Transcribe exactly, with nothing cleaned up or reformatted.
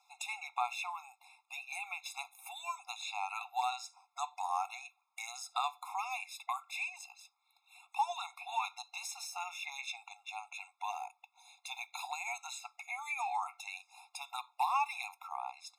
Continue by showing the image that formed the shadow was the body is of Christ, or Jesus. Paul employed the disassociation conjunction but to declare the superiority to the body of Christ